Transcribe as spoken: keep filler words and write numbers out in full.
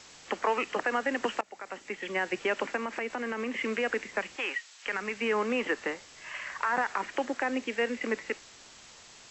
Το, προβλ... το θέμα δεν είναι πώς θα αποκαταστήσεις μια αδικία, το θέμα θα ήταν να μην συμβεί από της αρχής και να μην διαιωνίζεται. Άρα αυτό που κάνει η κυβέρνηση με τις